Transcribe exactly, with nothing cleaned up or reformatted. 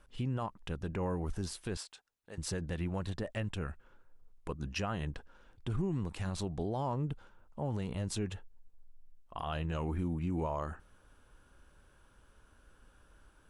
He knocked at the door with his fist and said that he wanted to enter, but the giant, to whom the castle belonged, only answered, "I know who you are."